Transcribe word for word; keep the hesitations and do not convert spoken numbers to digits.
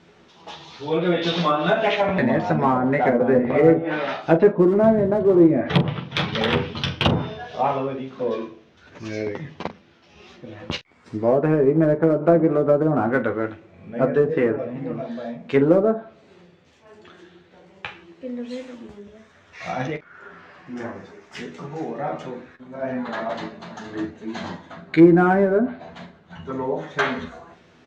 ਖੋਲ ਕੇ ਵਿੱਚ ਸਮਾਨ ਨਾ ਚੈੱਕ ਕਰਨਾ ਨੇ ਸਮਾਨ ਨਹੀਂ ਕੱਢਦੇ ਅੱਛਾ ਖੁੱਲਣਾ ਵੀ ਇਹਨਾਂ ਕੋਲ ਹੀ ਹੈ ਆ ਲਓ ਜੀ ਖੋਲ ਬਹੁਤ ਹੈਵੀ ਮੇਰੇ ਕੋਲ ਅੱਧਾ ਕਿਲੋ ਦਾ ਤੇ ਹੋਣਾ ਘੱਟੋ ਘੱਟ ਅੱਧੇ ਸੇਰ ਕਿਲੋ ਦਾ ਕਿਲੋ ਦੇ ਆ ਇੱਕ ਹੋਰ ਆ ਤੋ ਕੀ ਨਾਂ ਹੈ ਇਹਦਾ ਚਲੋ ਸਹੀ